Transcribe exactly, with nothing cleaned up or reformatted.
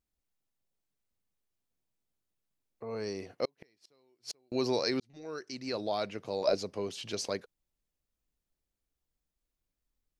Oy. Okay, so so it was a- it was more ideological as opposed to just like